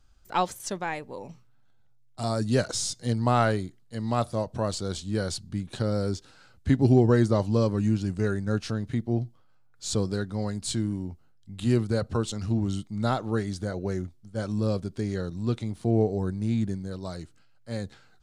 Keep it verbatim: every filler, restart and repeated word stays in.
of survival? Uh, yes. In my in my thought process, yes, because people who are raised off love are usually very nurturing people. So they're going to give that person who was not raised that way that love that they are looking for or need in their life. And